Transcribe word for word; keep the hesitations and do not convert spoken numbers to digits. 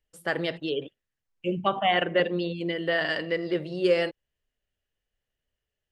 starmi a piedi e un po' perdermi nel- nelle vie.